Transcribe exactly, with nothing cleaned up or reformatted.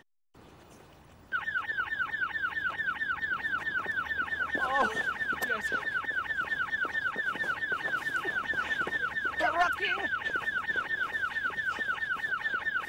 Oh, yes. The rocking.